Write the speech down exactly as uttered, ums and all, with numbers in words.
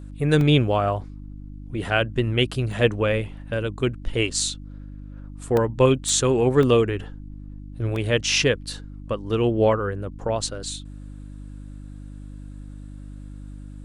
In the meanwhile, we had been making headway at a good pace, for a boat so overloaded, and we had shipped but little water in the process.